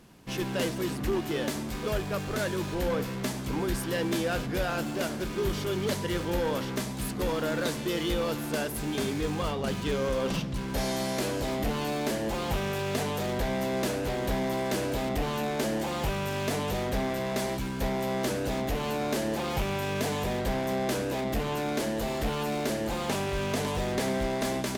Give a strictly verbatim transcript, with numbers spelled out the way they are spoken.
Читай в Фейсбуке только про любовь, мыслями о гадах душу не тревожь. Скоро разберется с ними молодежь.